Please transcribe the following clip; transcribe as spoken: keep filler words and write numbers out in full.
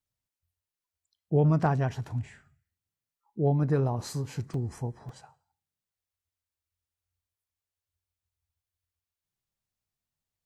我们大家是同学，我们的老师是诸佛菩萨。